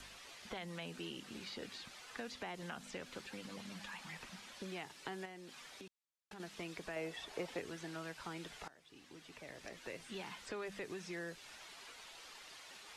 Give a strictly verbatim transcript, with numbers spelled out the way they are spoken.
then maybe you should go to bed and not stay up till three in the morning tying ribbon. Yeah, and then you kind of think about if it was another kind of party, would you care about this? Yeah. So if it was your